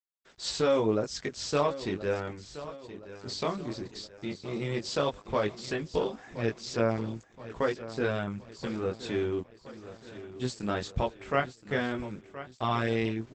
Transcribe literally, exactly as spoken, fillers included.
So let's get started. Um, the song is ex in itself quite simple. It's um, quite um, similar to just a nice pop track. Um, I